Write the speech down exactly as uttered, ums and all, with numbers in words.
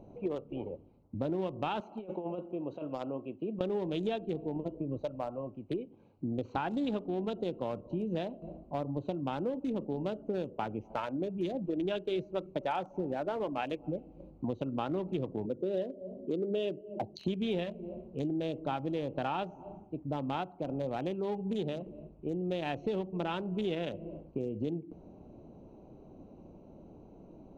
की होती हैं। बनु अब्बास की हुकूमत भी मुसलमानों की थी, बनु उमैया की हुकूमत भी मुसलमानों की थी। मिसाली हुकूमत एक और चीज़ है, और मुसलमानों की हुकूमत पाकिस्तान में भी है। दुनिया के इस वक्त पचास से ज़्यादा ममालिक में मुसलमानों की हुकूमतें हैं। इनमें अच्छी भी हैं, इनमें काबिल एतराज़ इक़दामात करने वाले लोग भी हैं, इनमें ऐसे हुक्मरान भी हैं कि जिन